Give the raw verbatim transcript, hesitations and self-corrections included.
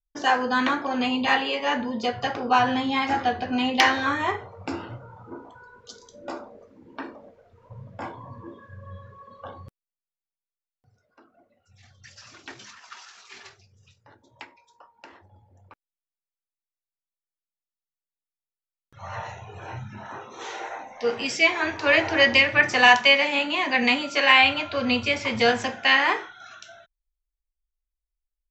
साबूदाना को नहीं डालिएगा। दूध जब तक उबाल नहीं आएगा तब तक नहीं डालना है। तो इसे हम थोड़े थोड़े देर पर चलाते रहेंगे। अगर नहीं चलाएंगे तो नीचे से जल सकता है।